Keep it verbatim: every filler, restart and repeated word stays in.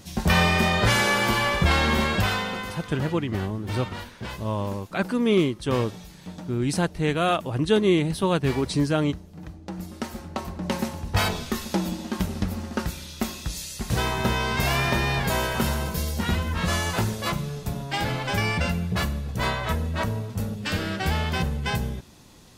사퇴를 해버리면 그래서 어, 깔끔히 저 그 이 사태가 완전히 해소가 되고 진상이